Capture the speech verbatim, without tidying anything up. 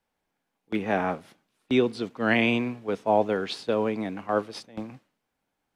We have fields of grain with all their sowing and harvesting.